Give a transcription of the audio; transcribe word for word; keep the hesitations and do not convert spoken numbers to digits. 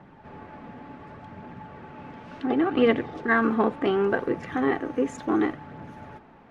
We don't need it around the whole thing, but we kind of at least want it